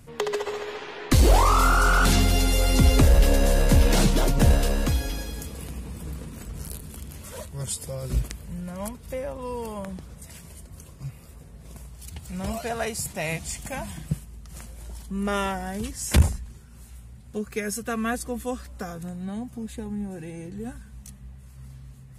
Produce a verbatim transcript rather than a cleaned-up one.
Gostosa. Não pelo... Não pela estética, mas porque essa tá mais confortável. Não puxa a minha orelha.